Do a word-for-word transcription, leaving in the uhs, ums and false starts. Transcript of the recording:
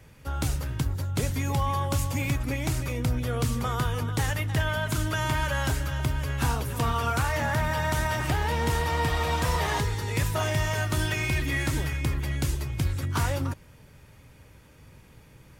If you always keep me in your mind, and it doesn't matter how far I am, if I ever leave you, I am